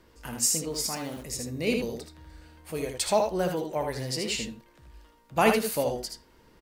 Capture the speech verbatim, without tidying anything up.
and single sign-on is enabled for your top-level organization, by default,